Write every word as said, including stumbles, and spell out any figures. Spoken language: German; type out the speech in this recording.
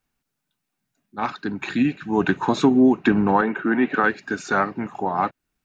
Nach dem Krieg wurde Kosovo dem neuen Königreich der Serben-Kroaten